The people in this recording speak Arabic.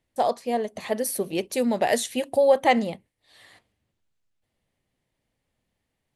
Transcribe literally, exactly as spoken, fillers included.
سقط فيها الاتحاد السوفيتي وما بقاش فيه قوة تانية.